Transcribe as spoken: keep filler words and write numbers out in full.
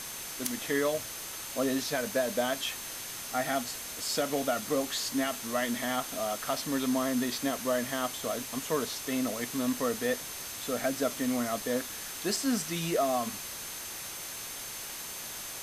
the material. Well, I just had a bad batch. I have several that broke, snapped right in half. Uh, customers of mine, they snapped right in half, so I, I'm sort of staying away from them for a bit. So heads up to anyone out there. This is the um,